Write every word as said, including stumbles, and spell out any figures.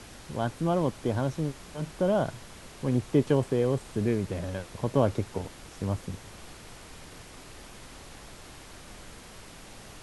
まあ、集まろうっていう話になったら、もう日程調整をするみたいなことは結構しますね。